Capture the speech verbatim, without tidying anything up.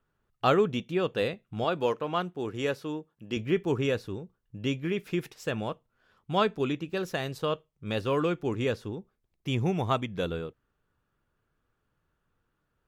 আৰু দ্বিতীয়তে মই বৰ্তমান পঢ়ি আছোঁ ডিগ্ৰী পঢ়ি আছোঁ ডিগ্ৰী ফিফথ ছেমত মই পলিটিকেল ছায়েন্সত মেজৰ লৈ পঢ়ি আছোঁ তিহু মহাবিদ্যালয়ত